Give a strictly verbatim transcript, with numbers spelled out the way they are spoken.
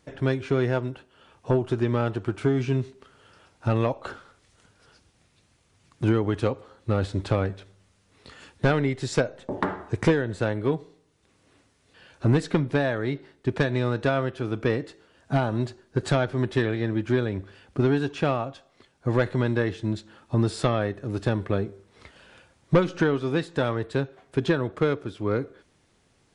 To make sure you haven't halted the amount of protrusion, and lock the drill bit up nice and tight. Now we need to set the clearance angle, and this can vary depending on the diameter of the bit and the type of material you're going to be drilling, but there is a chart of recommendations on the side of the template. Most drills of this diameter for general purpose work